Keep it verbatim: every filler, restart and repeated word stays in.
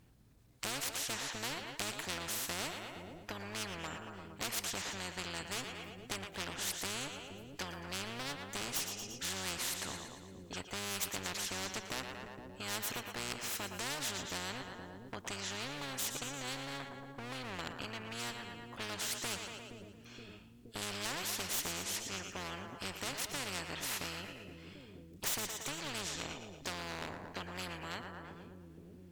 Έφτιαχνε, έκλωσε το νήμα. Έφτιαχνε δηλαδή την κλωστή, το νήμα της ζωής του. Γιατί στην αρχαιότητα οι άνθρωποι φαντάζονταν ότι η ζωή μας είναι ένα νήμα, είναι μια κλωστή. Η Λάχεσης, λοιπόν, η δεύτερη αδερφή, ξετύλιγε το, το νήμα